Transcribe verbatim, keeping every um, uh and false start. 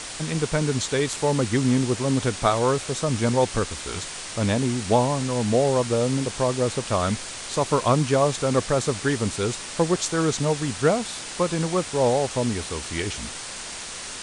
and independent states form a union with limited powers for some general purposes, and any one or more of them in the progress of time suffer unjust and oppressive grievances for which there is no redress but in a withdrawal from the association.